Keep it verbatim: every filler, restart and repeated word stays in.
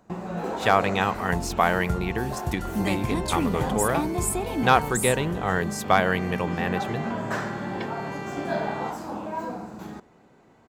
Shouting out our inspiring leaders, Duke Fleeg and Tamago Tora. Not forgetting our inspiring middle management.